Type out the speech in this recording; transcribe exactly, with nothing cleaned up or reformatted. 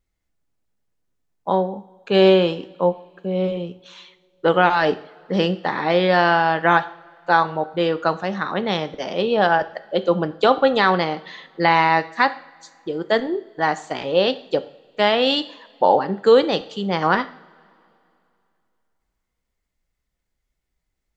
Ok, ok. Được rồi, hiện tại ờ, rồi, còn một điều cần phải hỏi nè để ờ, để tụi mình chốt với nhau nè, là khách dự tính là sẽ chụp cái bộ ảnh cưới này khi nào á?